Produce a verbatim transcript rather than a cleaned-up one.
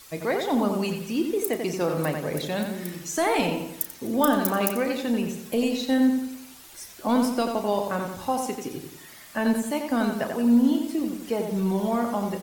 migration when we did this episode of migration, saying, one, migration is Asian, unstoppable, and positive. And second, that we need to get more on the